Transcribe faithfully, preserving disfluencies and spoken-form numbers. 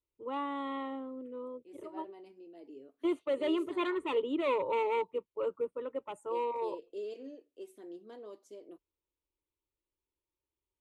Guau, no, qué Ese román barman es mi marido. ¿Después de ahí Esa empezaron a salir o o o qué fue qué fue lo que Es pasó? que él esa misma noche nos